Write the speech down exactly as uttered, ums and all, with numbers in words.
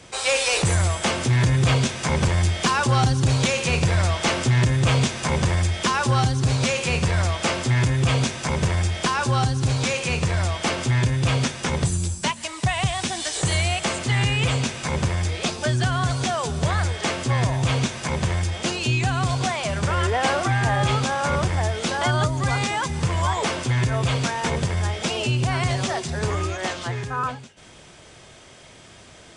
Yeah, yeah, girl. I was a yeah, yeah, girl. I was a yeah, yeah, girl. I was a yeah, yeah, girl. Back in France in the sixties, it was all so wonderful. We all played rock and roll, and the real cool. We had such earlier in my song.